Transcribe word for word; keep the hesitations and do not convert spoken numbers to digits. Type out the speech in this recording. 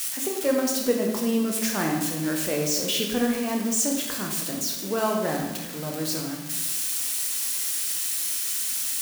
I think there must have been a gleam of triumph in her face as she put her hand with such confidence well round her lover's arm.